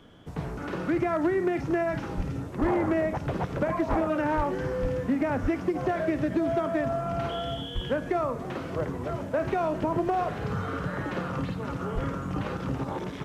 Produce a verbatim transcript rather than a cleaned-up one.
We got Remix next. Remix. Bakersfield in the house. You got sixty seconds to do something. Let's go. Let's go. Pump them up.